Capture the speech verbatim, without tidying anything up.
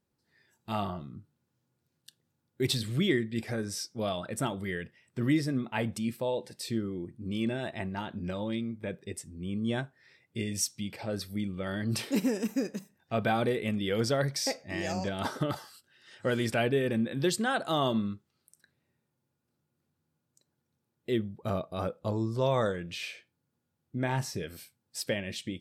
Um, which is weird because, well, it's not weird. The reason I default to Nina and not knowing that it's Nina is because we learned about it in the Ozarks, and uh, or at least I did. And there's not um a a, a large, massive Spanish-speaking